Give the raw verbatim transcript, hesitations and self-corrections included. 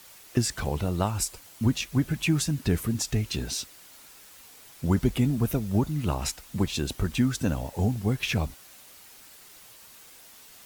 is called a last, which we produce in different stages. We begin with a wooden last, which is produced in our own workshop.